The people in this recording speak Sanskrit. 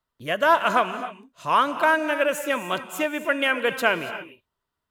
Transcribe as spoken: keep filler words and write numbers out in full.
यदा अहं हाङ्ग्काङ्ग् नगरस्य मत्स्यविपण्यां गच्छामि